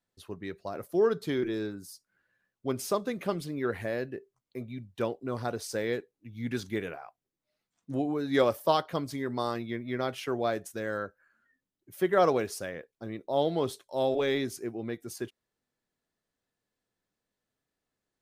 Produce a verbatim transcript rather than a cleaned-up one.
would be applied. A fortitude is when something comes in your head and you don't know how to say it, you just get it out. You know, a thought comes in your mind, you're, you're not sure why it's there. Figure out a way to say it. I mean, almost always it will make the situation